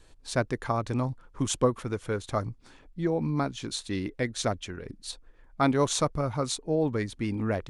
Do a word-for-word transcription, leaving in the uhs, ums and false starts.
said the cardinal, who spoke for the first time. "Your Majesty exaggerates, and your supper has always been ready."